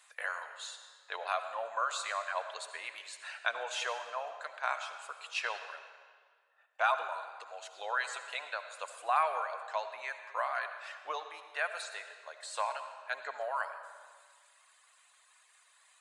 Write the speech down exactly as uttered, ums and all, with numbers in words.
arrows. They will have no mercy on helpless babies, and will show no compassion for children. Babylon, the most glorious of kingdoms, the flower of Chaldean pride, will be devastated like Sodom and Gomorrah.